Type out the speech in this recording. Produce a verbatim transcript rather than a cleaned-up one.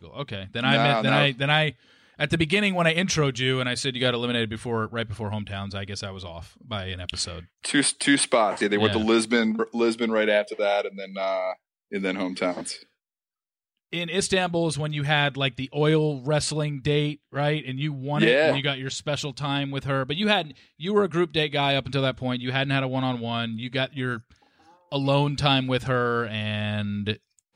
Okay, then I no, meant, then no. I then I at the beginning when I introed you and I said you got eliminated before right before hometowns. I guess I was off by an episode. Two two spots. Yeah, they yeah. went to Lisbon, Lisbon right after that, and then uh, and then hometowns. In Istanbul is when you had like the oil wrestling date, right? And you won yeah. it, and you got your special time with her. But you had you were a group date guy up until that point. You hadn't had a one on one. You got your alone time with her, and